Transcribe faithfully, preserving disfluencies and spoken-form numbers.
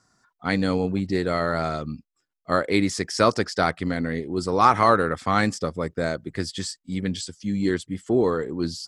I know when we did our um, our eighty-six Celtics documentary, it was a lot harder to find stuff like that because just even just a few years before, it was